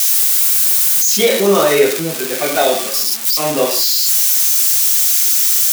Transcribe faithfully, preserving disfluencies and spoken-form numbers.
Si es uno de ellos, ¿cómo te, te falta otros? Son dos.